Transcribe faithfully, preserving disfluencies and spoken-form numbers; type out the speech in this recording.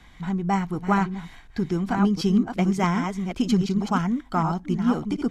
hai mươi ba vừa qua, Thủ tướng Phạm Minh Chính đánh giá thị trường chứng khoán có tín hiệu tích cực